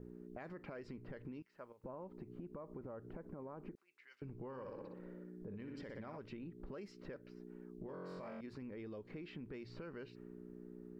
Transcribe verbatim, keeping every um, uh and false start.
Advertising techniques have evolved to keep up with our technologically driven world. The new technology, Place Tips, works by using a location-based service